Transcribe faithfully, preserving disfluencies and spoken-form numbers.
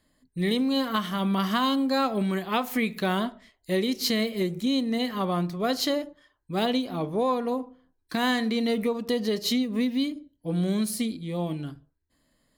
ni rimwe aha mahanga omuri Africa erikye eriine abantu bakye bari abooro kandi n'eby'obutegyeki bibi omu nsi yoona.